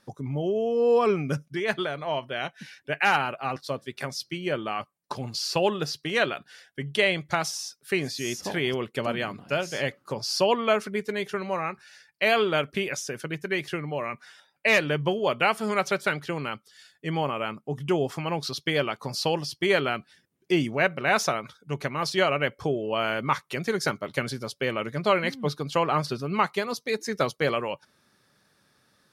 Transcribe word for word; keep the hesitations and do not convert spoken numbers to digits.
Och molndelen av det, det är alltså att vi kan spela konsolspelen. För Game Pass finns ju i så tre olika varianter. Nice. Det är konsoler för nittionio kronor i månaden. Eller P C för nittionio kronor i månaden. Eller båda för hundratrettiofem kronor i månaden. Och då får man också spela konsolspelen i webbläsaren. Då kan man alltså göra det på uh, Macen till exempel. Kan du sitta och spela. Du kan ta din mm. Xbox-kontroll, ansluta till Macen och sp- sitta och spela då.